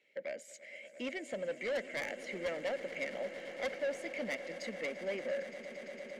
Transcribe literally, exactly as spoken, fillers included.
service. Even some of the bureaucrats who round out the panel are closely connected to big labor.